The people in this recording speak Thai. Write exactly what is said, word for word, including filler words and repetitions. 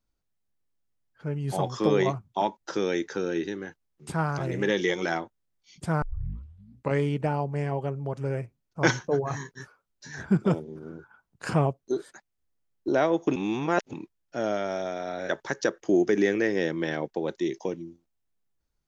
เคยมีสองตัวอ๋อเคยเคยใช่ไหมใช่ตอนนี้ไม่ได้เลี้ยงแล้วใช่ไปดาวแมวกันหมดเลยสองตัวครับแล้วคุณมาเอ่อจับพัดจับผูไปเลี้ยงได้ไงแมวปกติคน